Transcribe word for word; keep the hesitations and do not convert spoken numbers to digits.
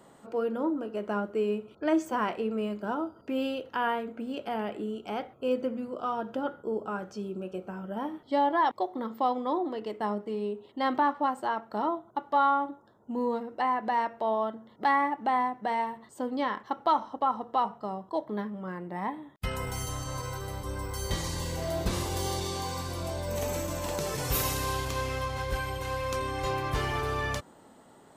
bồi nô mấy cái tàu thì lấy xài email có b i b l e at a w r dot org mấy cái tàu đó do đó cúc nó phong nô mấy cái tàu thì nam ba WhatsApp có apong mùa ba ba pon ba ba ba số nhà hấp bò hấp bò hấp bò có cúc nàng màn đó